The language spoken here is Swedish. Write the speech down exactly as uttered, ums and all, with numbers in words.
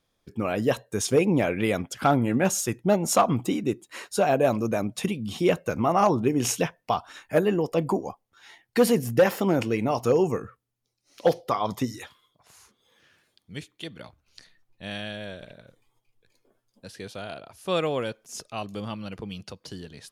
några jättesvängar rent genremässigt, men samtidigt så är det ändå den tryggheten man aldrig vill släppa eller låta gå. Because it's definitely not over. åtta av tio. Mycket bra. Eh, jag ska säga här. Förra årets album hamnade på min topp tio-lista.